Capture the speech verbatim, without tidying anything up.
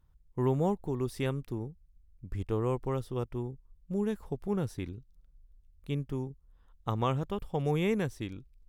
ৰোমৰ কলোচিয়ামটো ভিতৰৰ পৰা চোৱাটো মোৰ এক সপোন আছিল কিন্তু আমাৰ হাতত সময়েই নাছিল